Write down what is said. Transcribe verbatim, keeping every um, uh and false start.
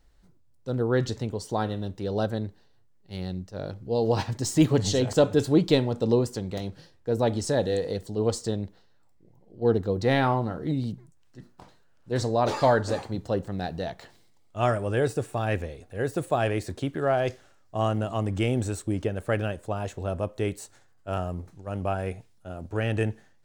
Thunder Ridge, I think, will slide in at the eleven. And, uh, well, we'll have to see what exactly. shakes up this weekend with the Lewiston game. Because, like you said, if Lewiston were to go down, or there's a lot of cards that can be played from that deck. All right, well, there's the five A. There's the five A. So keep your eye on, on the games this weekend. The Friday Night Flash will have updates um, run by uh, Brandon.